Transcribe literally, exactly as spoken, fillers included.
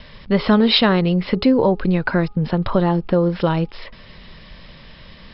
The sun is shining, so do open your curtains and put out those lights.